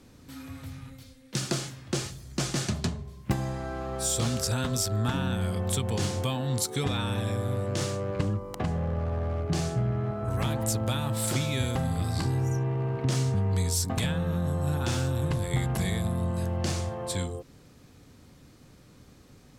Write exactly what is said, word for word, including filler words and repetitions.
Sometimes my double bones collide, racked by fears, misguided to